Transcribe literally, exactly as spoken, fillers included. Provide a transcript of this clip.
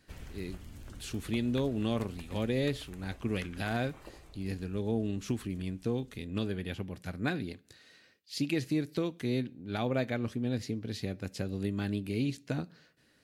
eh, sufriendo unos rigores, una crueldad y desde luego un sufrimiento que no debería soportar nadie. Sí que es cierto que la obra de Carlos Jiménez siempre se ha tachado de maniqueísta,